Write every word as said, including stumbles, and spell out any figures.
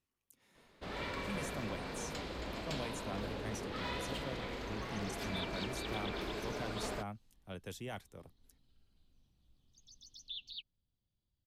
Kim jest Tom Waits? Tom Waits to amerykański kompozytor, instrumentalista, wokalista, ale też i aktor.